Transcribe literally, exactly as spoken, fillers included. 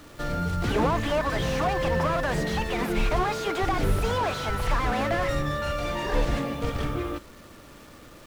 You won't be able to shrink and grow those chickens unless you do that sea mission, Skylander.